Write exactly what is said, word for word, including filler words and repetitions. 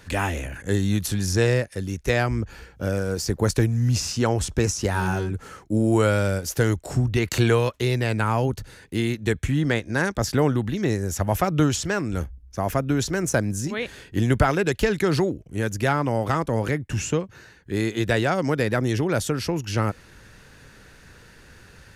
guerre. Il utilisait les termes, euh, c'est quoi, c'était une mission spéciale mm-hmm. ou euh, c'était un coup d'éclat in and out. Et depuis maintenant, parce que là, on l'oublie, mais ça va faire deux semaines, là. Ça va faire deux semaines samedi. Oui. Il nous parlait de quelques jours. Il a dit, garde, on rentre, on règle tout ça. Et, et d'ailleurs, moi, dans les derniers jours, la seule chose que j'en...